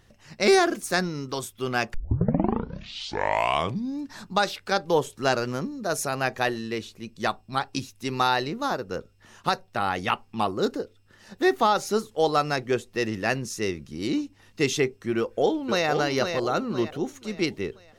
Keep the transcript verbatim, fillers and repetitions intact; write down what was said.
Eğer sen dostuna kalleşsen, başka dostlarının da sana kalleşlik yapma ihtimali vardır. Hatta yapmalıdır. Vefasız olana gösterilen sevgi, teşekkürü olmayana yapılan lütuf gibidir.